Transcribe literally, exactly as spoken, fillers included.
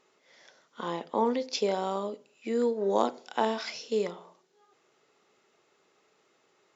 I only tell you what I hear.